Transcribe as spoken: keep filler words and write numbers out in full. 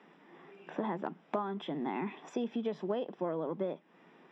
So it has a bunch in there. See, if you just wait for a little bit,